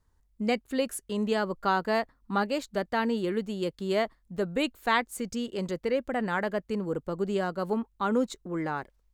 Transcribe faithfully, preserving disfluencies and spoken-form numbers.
Netflix இந்தியாவுக்காக மகேஷ் தத்தானி எழுதி இயக்கிய தி பிக் ஃபேட் சிட்டி என்ற திரைப்பட நாடகத்தின் ஒரு பகுதியாகவும் அனுஜ் உள்ளார்.